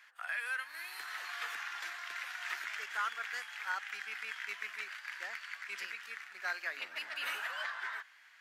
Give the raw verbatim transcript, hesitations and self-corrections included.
एक काम करते हैं, आप P P P P P P क्या पी पी पी किट निकाल के आइए।